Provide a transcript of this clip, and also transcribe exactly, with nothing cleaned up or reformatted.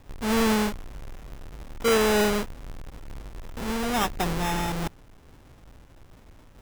อยากแต่งงาน